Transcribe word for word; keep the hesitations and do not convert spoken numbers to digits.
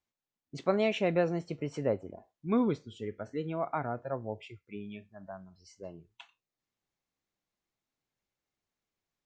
Исполняющий обязанности председателя. Мы выслушали последнего оратора в общих прениях на данном заседании.